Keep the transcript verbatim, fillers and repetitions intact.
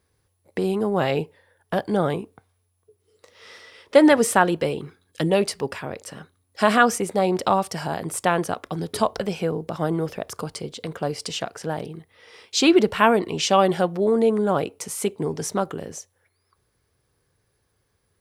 being away at night. Then there was Sally Bean, a notable character. Her house is named after her and stands up on the top of the hill behind Northrepps Cottage and close to Shucks Lane. She would apparently shine her warning light to signal the smugglers.